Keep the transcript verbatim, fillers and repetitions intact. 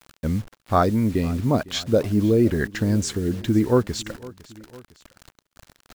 Haydn gained much that he later transferred to the orchestra.